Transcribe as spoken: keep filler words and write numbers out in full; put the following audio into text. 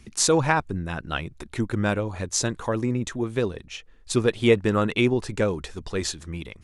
It so happened that night that Cucumetto had sent Carlini to a village, so that he had been unable to go to the place of meeting.